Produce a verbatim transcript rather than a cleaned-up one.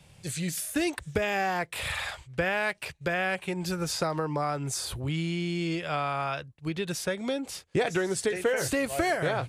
If you think back, back, back into the summer months, we uh, we did a segment. Yeah, during the State, State Fair. State Fair. Yeah.